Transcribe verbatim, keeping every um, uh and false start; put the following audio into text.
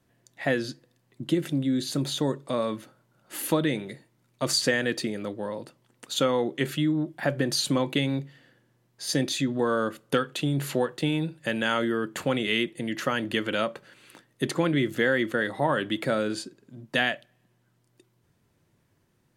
has given you some sort of footing of sanity in the world. So if you have been smoking since you were thirteen, fourteen, and now you're twenty-eight and you try and give it up, it's going to be very, very hard, because that